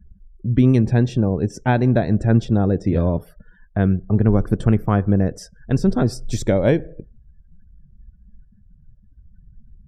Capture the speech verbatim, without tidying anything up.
being intentional. It's adding that intentionality yeah. of um, I'm going to work for twenty-five minutes, and sometimes just go out.